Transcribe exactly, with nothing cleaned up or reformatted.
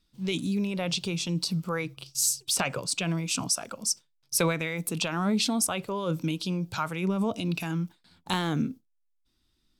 that you need education to break cycles, generational cycles. So whether it's a generational cycle of making poverty level income, um,